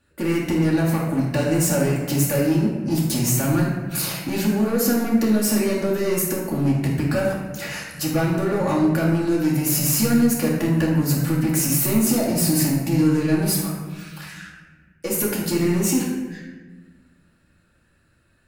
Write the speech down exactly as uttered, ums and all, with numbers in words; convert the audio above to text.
Cree tener la facultad de saber qué está bien y qué está mal, y rigurosamente no sabiendo de esto comete pecado, llevándolo a un camino de decisiones que atentan con su propia existencia y su sentido de la misma. ¿Esto qué quiere decir?